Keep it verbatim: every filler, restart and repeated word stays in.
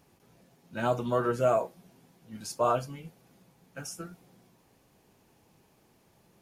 Now the murder's out. You despise me, Esther?